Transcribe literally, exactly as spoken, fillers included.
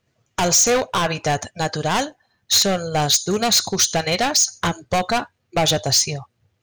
El seu hàbitat natural són les dunes costaneres amb poca vegetació.